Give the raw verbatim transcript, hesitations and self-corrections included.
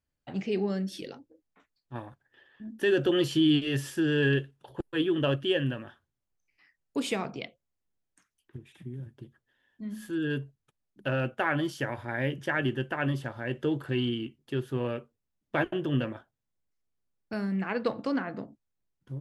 你可以问问题了。啊，这个东西是会用到电的吗？不需要电。不需要电。嗯，是呃，大人小孩家里的大人小孩都可以，就说搬动的嘛。嗯，拿得动，都拿得动。